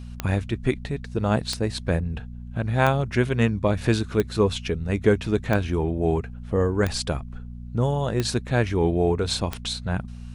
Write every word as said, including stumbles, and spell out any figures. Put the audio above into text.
I have depicted the nights they spend, and how, driven in by physical exhaustion, they go to the casual ward for a rest-up. Nor is the casual ward a soft snap.